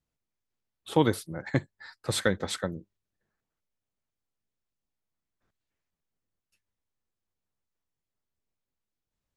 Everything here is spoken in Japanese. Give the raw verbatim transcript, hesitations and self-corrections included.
そうですね。確かに確かに。